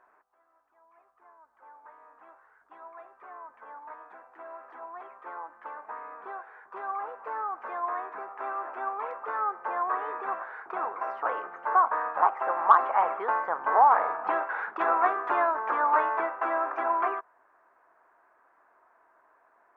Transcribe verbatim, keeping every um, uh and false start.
Like so much I do some more. Do do it do do it do do it.